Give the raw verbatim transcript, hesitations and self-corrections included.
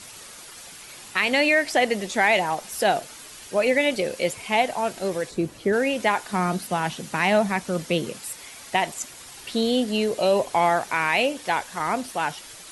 I know you're excited to try it out. So what you're going to do is head on over to puori.com slash biohacker babes. That's P U O R I dot com slash